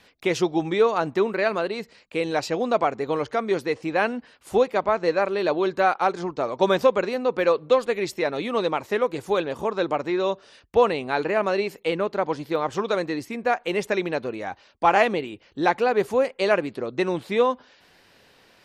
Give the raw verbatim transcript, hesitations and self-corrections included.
que sucumbió ante un Real Madrid que en la segunda parte, con los cambios de Zidane, fue capaz de darle la vuelta al resultado. Comenzó perdiendo, pero dos de Cristiano y uno de Marcelo, que fue el mejor del partido, ponen al Real Madrid en otra posición absolutamente distinta en esta eliminatoria. Para Emery, la clave fue el árbitro. Denunció